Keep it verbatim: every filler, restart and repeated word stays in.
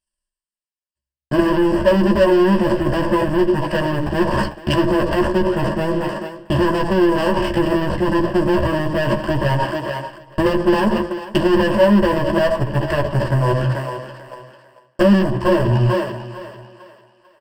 Maintenant, je vais